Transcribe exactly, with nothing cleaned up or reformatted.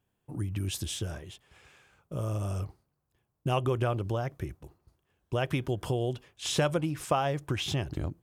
reduce the size. Uh, now go down to black people. Black people polled seventy-five percent. Yep.